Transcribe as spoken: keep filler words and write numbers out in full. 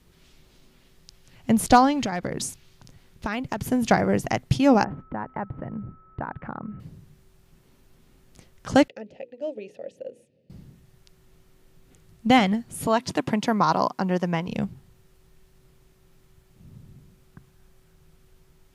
Installing drivers. Find Epson's drivers at p o s dot epson dot com. Click on Technical Resources. Then, select the printer model under the menu.